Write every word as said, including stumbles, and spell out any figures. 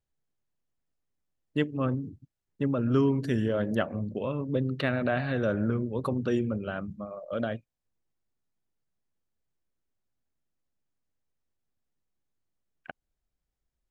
nhưng mà nhưng mà lương thì ờ, nhận của bên Canada hay là lương của công ty mình làm ờ, ở đây?